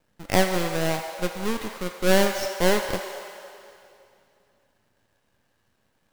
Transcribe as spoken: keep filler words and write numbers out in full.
and everywhere the beautiful girls both of